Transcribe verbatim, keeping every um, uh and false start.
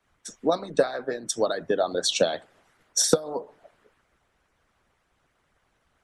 Let me dive into what I did on this track. So